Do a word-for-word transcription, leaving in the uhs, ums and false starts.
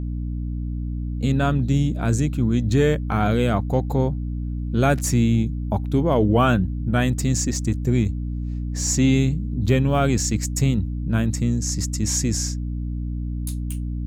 Nnamdi Azikiwe jẹ́ ààrẹ àkọ́kọ́ láti October first, nineteen sixty-three sí January sixteenth, nineteen sixty-six.